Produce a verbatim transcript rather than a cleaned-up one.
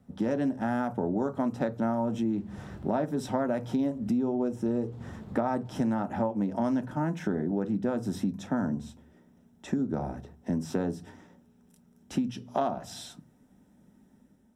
get an app or work on technology. Life is hard. I can't deal with it. God cannot help me. On the contrary, what he does is he turns to God and says, teach us